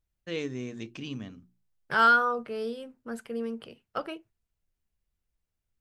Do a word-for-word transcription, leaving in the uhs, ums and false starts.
de, de, de crimen. Ah, ok, más crimen que. Ok.